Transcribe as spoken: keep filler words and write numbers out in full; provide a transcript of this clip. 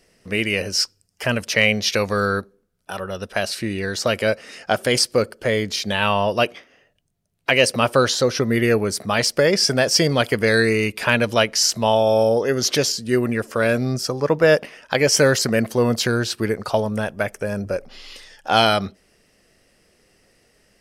Media has kind of changed over, I don't know, the past few years. Like a, a Facebook page now, like I guess my first social media was MySpace, and that seemed like a very kind of like small, it was just you and your friends a little bit. I guess there are some influencers. We didn't call them that back then, but um,